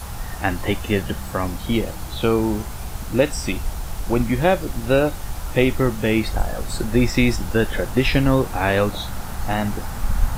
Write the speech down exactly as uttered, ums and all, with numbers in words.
and take it from here. So let's see. When you have the paper based I E L T S, this is the traditional I E L T S, and